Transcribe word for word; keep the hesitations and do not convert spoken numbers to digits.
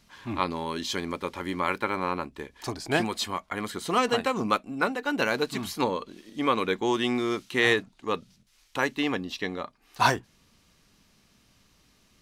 うん、あの一緒にまた旅回れたらななんて気持ちはありますけど、その間に多分、ま、なんだかんだライダーチップスの今のレコーディング系は大抵今西研が、はい、